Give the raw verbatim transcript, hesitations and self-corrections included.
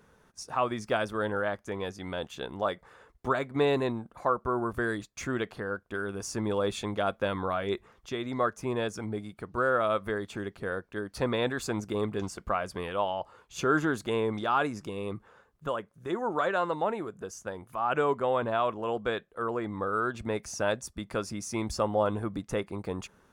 how these guys were interacting, as you mentioned. Like, Bregman and Harper were very true to character. The simulation got them right. J D Martinez and Miggy Cabrera, very true to character. Tim Anderson's game didn't surprise me at all. Scherzer's game, Yadi's game, like, they were right on the money with this thing. Votto going out a little bit early merge makes sense because he seems someone who'd be taking control.